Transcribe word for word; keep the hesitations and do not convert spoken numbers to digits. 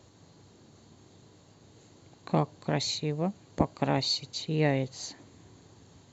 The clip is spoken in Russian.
как красиво покрасить яйца